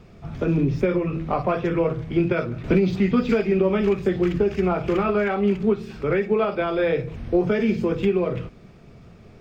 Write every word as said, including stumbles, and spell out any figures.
în Ministerul Afacerilor Interne. În instituțiile din domeniul securității naționale am impus regula de a le oferi soților